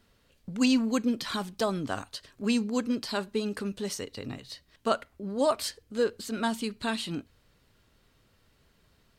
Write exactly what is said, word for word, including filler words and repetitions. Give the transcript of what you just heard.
We wouldn't have done that. We wouldn't have been complicit in it. But what the Saint Matthew Passion